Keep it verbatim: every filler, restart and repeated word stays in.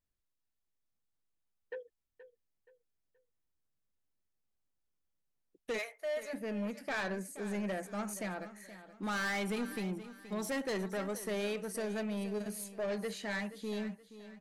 Certeza, é muito caro os os ingressos, nossa senhora. Mas, enfim, com certeza, para você e para seus amigos, pode deixar que